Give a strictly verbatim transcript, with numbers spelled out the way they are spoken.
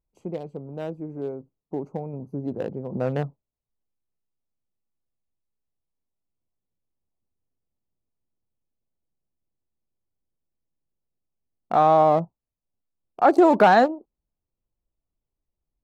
吃点什么呢？就是补充你自己的这种能量。啊，而且我感恩